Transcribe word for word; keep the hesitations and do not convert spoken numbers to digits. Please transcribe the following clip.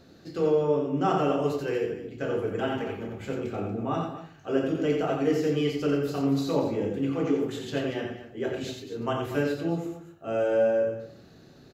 To nadal ostre gitarowe granie, tak jak na poprzednich albumach, ale tutaj ta agresja nie jest celem w samym sobie. Tu nie chodzi o krzyczenie jakichś manifestów,